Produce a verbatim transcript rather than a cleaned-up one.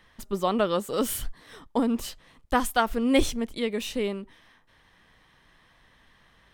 was Besonderes ist. Und das darf nicht mit ihr geschehen.